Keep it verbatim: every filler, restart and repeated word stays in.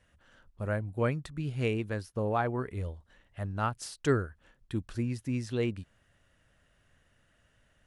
But I am going to behave as though I were ill, and not stir, to please these ladies.